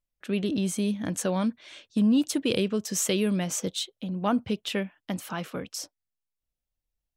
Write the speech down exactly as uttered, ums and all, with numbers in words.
really easy, and so on, you need to be able to say your message in one picture and five words.